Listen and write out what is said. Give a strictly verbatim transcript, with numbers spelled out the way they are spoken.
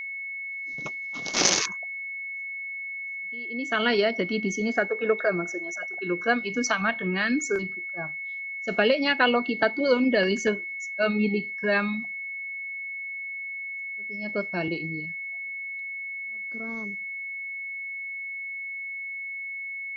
Jadi ini salah ya, jadi di sini satu kilogram maksudnya, satu kilogram itu sama dengan seribu gram. Sebaliknya kalau kita turun dari miligram, sepertinya terbalik ini ya. Gram.